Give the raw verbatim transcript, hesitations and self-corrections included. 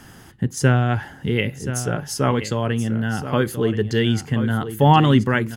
It's uh yeah, it's uh, so yeah, exciting, it's, uh, and uh, so hopefully exciting the D's and, uh, can uh, finally break